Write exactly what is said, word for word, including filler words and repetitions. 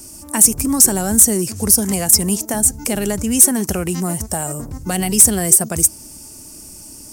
Asistimos al avance de discursos negacionistas que relativizan el terrorismo de Estado, banalizan la desaparición